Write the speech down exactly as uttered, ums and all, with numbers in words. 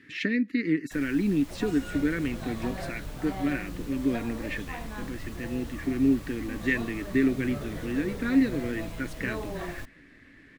Scenti e sarà l'inizio del superamento del Jobs Act varato dal governo precedente. Poi si è intervenuti sulle multe per le aziende che delocalizzano fuori dall'Italia dopo aver intascato